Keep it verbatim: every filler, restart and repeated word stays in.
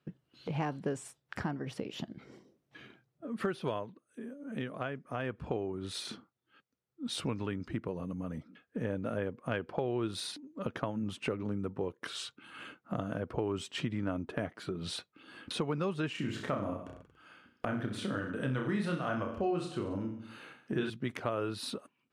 have this conversation? First of all, you know, I, I oppose swindling people out of money. And I I oppose accountants juggling the books. Uh, I oppose cheating on taxes. So when those issues come up, I'm concerned. And the reason I'm opposed to them is because